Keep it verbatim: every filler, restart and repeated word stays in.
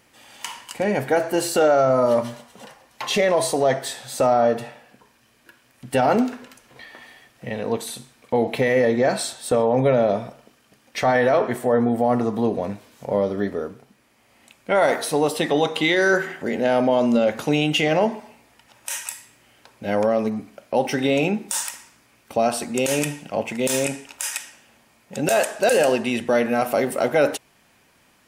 Okay, I've got this uh, channel select side done, and it looks okay, I guess. So I'm gonna try it out before I move on to the blue one, or the reverb. Alright, so let's take a look here. Right now I'm on the clean channel. Now we're on the ultra gain, classic gain, ultra gain. And that, that L E D is bright enough. I've, I've got a